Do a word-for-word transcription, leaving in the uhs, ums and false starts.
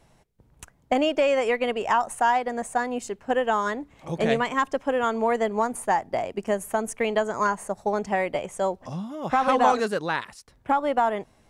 Any day that you're going to be outside in the sun, you should put it on. Okay. And you might have to put it on more than once that day because sunscreen doesn't last the whole entire day. So oh, probably how about, long does it last? Probably about an